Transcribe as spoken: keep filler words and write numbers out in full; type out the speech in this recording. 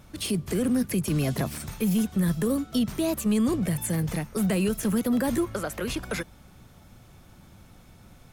четырнадцать метров. Вид на дом и пять минут до центра. Сдается в этом году. Застройщик Ж.